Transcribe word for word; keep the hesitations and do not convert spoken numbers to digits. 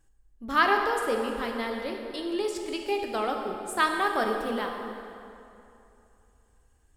ଭାରତ ସେମିଫାଇନାଲରେ English cricket ଦଳକୁ ସାମ୍ନା କରିଥିଲା ।